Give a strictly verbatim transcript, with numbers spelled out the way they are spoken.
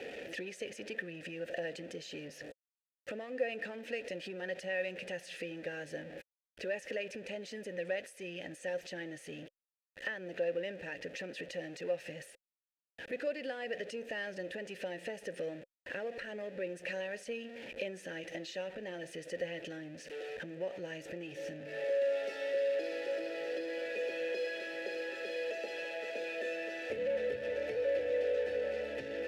three sixty degree view of urgent issues. From ongoing conflict and humanitarian catastrophe in Gaza, to escalating tensions in the Red Sea and South China Sea, and the global impact of Trump's return to office. Recorded live at the two thousand twenty-five festival, our panel brings clarity, insight, and sharp analysis to the headlines and what lies beneath them.